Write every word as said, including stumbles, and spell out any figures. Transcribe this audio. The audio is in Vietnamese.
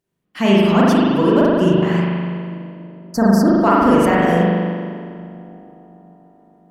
hay khó chịu với bất kỳ ai trong suốt quãng thời gian ấy.